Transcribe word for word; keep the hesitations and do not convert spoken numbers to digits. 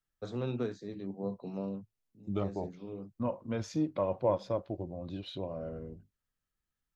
La semaine doit essayer de voir comment faire D'accord. ses jours. Non, merci par rapport à ça pour rebondir sur euh,